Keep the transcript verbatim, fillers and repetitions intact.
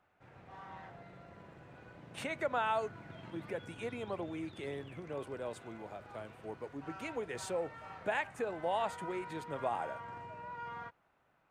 Kick him out. We've got the idiom of the week, and who knows what else we will have time for. But we begin with this. So back to Lost Wages, Nevada.